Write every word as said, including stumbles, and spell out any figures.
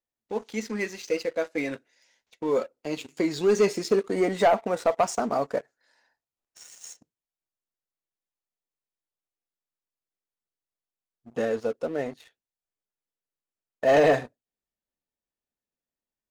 pouquíssimo resistente à cafeína. Tipo, a gente fez um exercício ele- e ele já começou a passar mal, cara. É, exatamente. É,